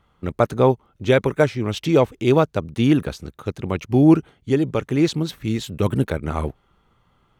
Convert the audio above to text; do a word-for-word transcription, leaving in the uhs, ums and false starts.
پتہٕ گوٚو J Prakash university of Eva تبدیل گژھنہٕ خٲطرٕ مجبوٗر ییٚلہِ برکلیَس منٛز فیس دۄگنہٕ کرنہٕ آو۔